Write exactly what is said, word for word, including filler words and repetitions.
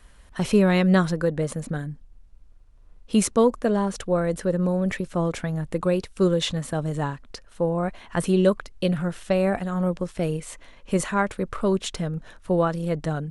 I fear I am not a good businessman." He spoke the last words with a momentary faltering at the great foolishness of his act, for, as he looked in her fair and honourable face, his heart reproached him for what he had done.